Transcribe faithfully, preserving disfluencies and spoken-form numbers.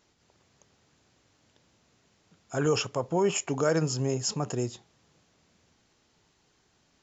алеша попович тугарин змей смотреть